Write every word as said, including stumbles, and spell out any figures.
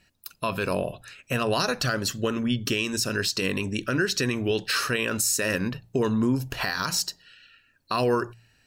of it all. And a lot of times when we gain this understanding, the understanding will transcend or move past our